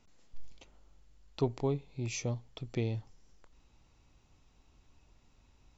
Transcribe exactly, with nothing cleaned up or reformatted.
тупой еще тупее